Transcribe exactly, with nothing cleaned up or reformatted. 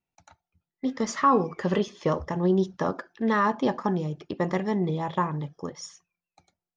Nid oes hawl cyfreithiol gan weinidog na diaconiaid i benderfynu ar ran eglwys.